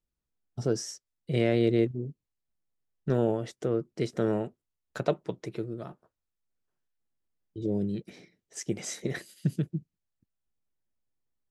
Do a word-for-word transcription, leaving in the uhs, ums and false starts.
あ、そうです。エーアイエルエル の人って人の片っぽって曲が非常に好きですね。